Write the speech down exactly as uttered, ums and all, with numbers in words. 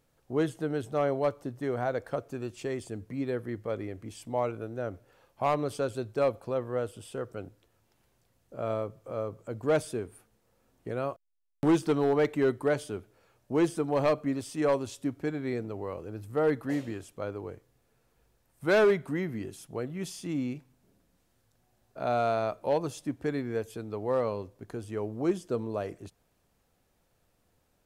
Wisdom is knowing what to do, how to cut to the chase and beat everybody and be smarter than them. Harmless as a dove, clever as a serpent. Uh, uh, aggressive, you know. Wisdom will make you aggressive. Wisdom will help you to see all the stupidity in the world. And it's very grievous, by the way. Very grievous. When you see uh, all the stupidity that's in the world, because your wisdom light is